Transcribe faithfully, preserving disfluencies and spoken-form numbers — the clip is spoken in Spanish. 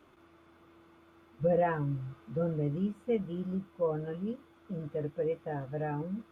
Brown, donde dice Billy Connolly interpreta a Brown